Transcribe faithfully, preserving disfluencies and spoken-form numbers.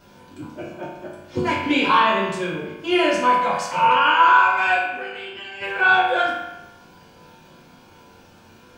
Let me hire him too. Here's my coxcomb. Ah, my pretty name,